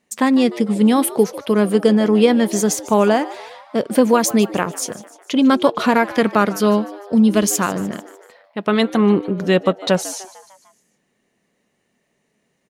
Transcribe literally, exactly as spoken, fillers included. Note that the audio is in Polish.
Stanie tych wniosków, które wygenerujemy w zespole, we własnej pracy. Czyli ma to charakter bardzo uniwersalny. Ja pamiętam, gdy podczas